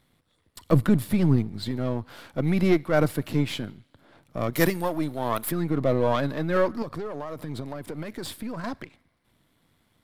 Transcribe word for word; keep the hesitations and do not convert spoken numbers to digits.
of good feelings, you know, immediate gratification, uh, getting what we want, feeling good about it all. And, and there are, look, there are a lot of things in life that make us feel happy.